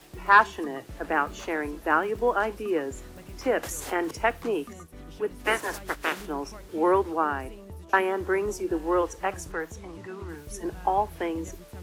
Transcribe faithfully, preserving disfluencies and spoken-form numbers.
passionate about sharing valuable ideas, tips, and techniques with business professionals worldwide. Diane brings you the world's experts and gurus in all things